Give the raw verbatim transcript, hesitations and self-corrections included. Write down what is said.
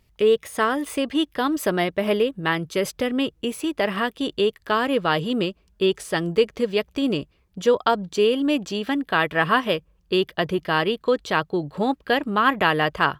एक साल से भी कम समय पहले मैनचेस्टर में इसी तरह की एक कार्यवाही में एक संदिग्ध व्यक्ति ने, जो अब जेल में जीवन काट रहा है, एक अधिकारी को चाकू घोंपकर मार डाला था।